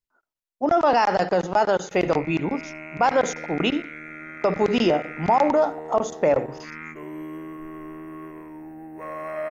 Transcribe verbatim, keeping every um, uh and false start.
Una vegada que es va desfer del virus, va descobrir que podia moure els peus.